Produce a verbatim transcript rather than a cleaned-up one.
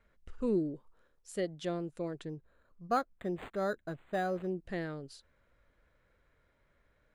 "Pooh!" said John Thornton. "Buck can start a thousand pounds."